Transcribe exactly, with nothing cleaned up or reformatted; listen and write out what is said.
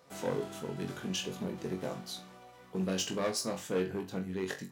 Voll, voll, wie der Künstler auf neue Intelligenz. Und weißt du was, Raphael, heute habe ich richtig